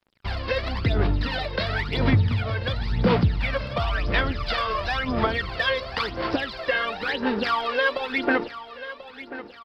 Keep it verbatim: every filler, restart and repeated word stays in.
Legendary, feel like Larry, and we be on up the scope. Get a ball like Aaron Jones, let him run it down his throat. Touchdown, glasses on, Lambo leaving the